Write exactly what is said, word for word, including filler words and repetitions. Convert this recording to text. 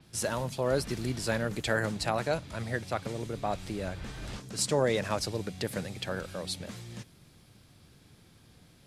This is Alan Flores, the lead designer of Guitar Hero Metallica. I'm here to talk a little bit about the, uh, the story and how it's a little bit different than Guitar Hero Aerosmith.